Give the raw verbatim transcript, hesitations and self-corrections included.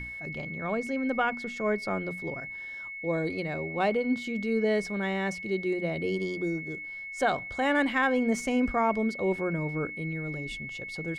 Again, you're always leaving the boxer shorts on the floor. Or, you know, why didn't you do this when I asked you to do that? eighty. So plan on having the same problems over and over in your relationship. So there's